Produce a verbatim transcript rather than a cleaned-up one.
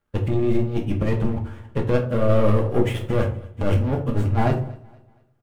переведены, и поэтому это э, общество должно знать